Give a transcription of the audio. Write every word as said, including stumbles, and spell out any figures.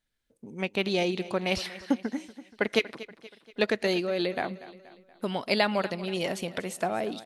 me quería ir con él, porque lo que te digo, él era como el amor de mi vida, siempre estaba ahí.